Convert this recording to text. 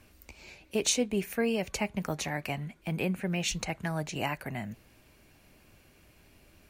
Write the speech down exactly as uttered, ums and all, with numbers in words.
It should be free of technical jargon and information technology acronyms.